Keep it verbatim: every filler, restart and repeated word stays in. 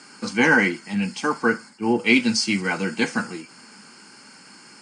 vary and interpret dual agency rather differently.